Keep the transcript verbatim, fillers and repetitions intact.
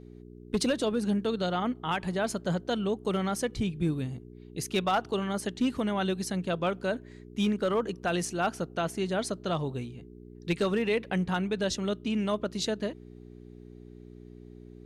पिछले चौबीस घंटों के दौरान आठ हजार सतहत्तर लोग कोरोना से ठीक भी हुए हैं। इसके बाद कोरोना से ठीक होने वालों की संख्या बढ़कर तीन करोड़ इकतालीस लाख सत्तासी हजार सत्रह हो गई है। रिकवरी रेट अंठानवे दशमलव तीन नौ प्रतिशत है।